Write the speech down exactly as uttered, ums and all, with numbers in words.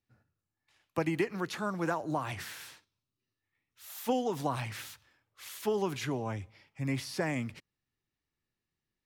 But he didn't return without life, full of life, full of joy. And he sang,